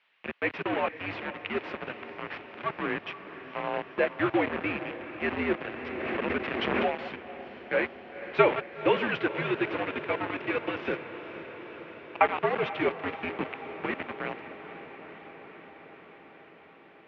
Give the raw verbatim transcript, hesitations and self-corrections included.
It makes it a lot easier to give some of the commercial coverage um, that you're going to need in the event of a potential lawsuit. Okay? So, those are just a few of the things I wanted to cover with you. Listen, I promised you a free ebook waiting around.